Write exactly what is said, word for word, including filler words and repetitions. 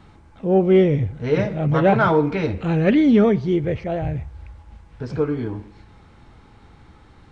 Oh bene. E? Ma non che? Alla linea oggi pescare. Pesca lui io.